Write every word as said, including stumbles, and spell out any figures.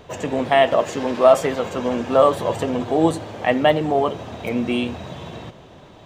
Octagon hat, octagon glasses, octagon gloves, octagon hose, and many more in the